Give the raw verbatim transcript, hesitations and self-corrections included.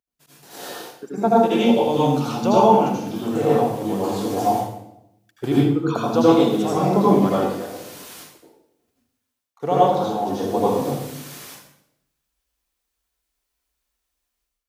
생각들이 어떤 감정을 주도를 해요. 이 머릿속에서. 그리고 그 감정에 의해서 행동이 유발이 돼요. 그런 과정을 이제 보거든요.